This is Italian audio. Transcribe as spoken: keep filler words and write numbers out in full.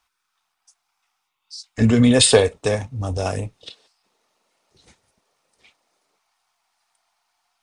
Nel duemilasette, ma dai.